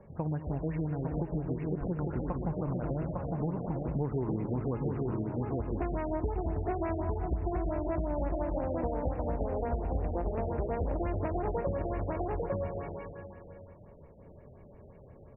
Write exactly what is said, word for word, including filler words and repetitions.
Formation régionale proposée et présentée par consommateur. Bonjour Louis, bonjour, bonjour Louis, bonjour.